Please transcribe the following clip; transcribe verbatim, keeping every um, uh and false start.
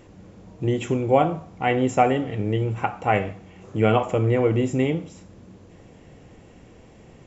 Lee Choon Guan Aini Salim and Lim Hak Tai you are not familiar with these names